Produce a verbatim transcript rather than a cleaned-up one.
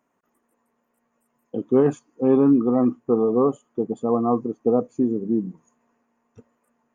Aquests eren grans predadors que caçaven altres teràpsids herbívors.